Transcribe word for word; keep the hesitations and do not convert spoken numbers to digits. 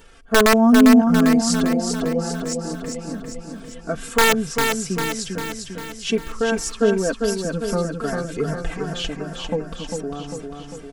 Her longing eyes stole the last look at him. A frenzy seized her. She pressed her lips to the photograph in a passion of hopeless love.